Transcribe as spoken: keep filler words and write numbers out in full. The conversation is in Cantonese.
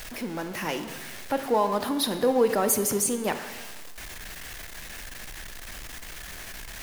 權問題，不過我通常都會改少少先入。